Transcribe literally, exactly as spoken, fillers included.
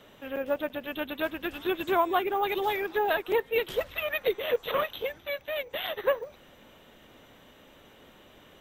I don't like it, I don't like it, I don't like it, I can't see, I can't see anything, I can't see a thing.